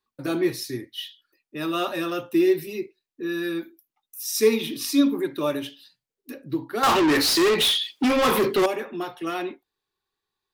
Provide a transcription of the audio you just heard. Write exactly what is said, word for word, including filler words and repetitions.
da Mercedes. Ela, ela teve eh, seis, cinco vitórias do carro Mercedes e uma vitória McLaren